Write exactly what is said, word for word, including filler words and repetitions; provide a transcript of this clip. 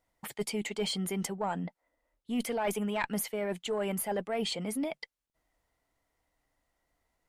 the two traditions into one, utilizing the atmosphere of joy and celebration, isn't it?